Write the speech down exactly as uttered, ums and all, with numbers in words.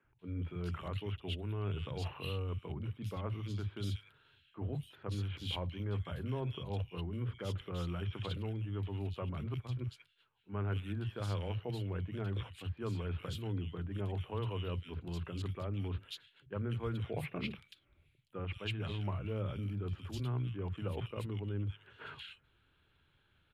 Und äh, gerade durch Corona ist auch äh, bei uns die Basis ein bisschen geruppt, haben sich ein paar Dinge verändert. Auch bei uns gab es da leichte Veränderungen, die wir versucht haben anzupassen. Und man hat jedes Jahr Herausforderungen, weil Dinge einfach passieren, weil es Veränderungen gibt, weil Dinge auch teurer werden, dass man das Ganze planen muss. Wir haben einen tollen Vorstand. Da spreche ich einfach mal alle an, die da zu tun haben, die auch viele Aufgaben übernehmen.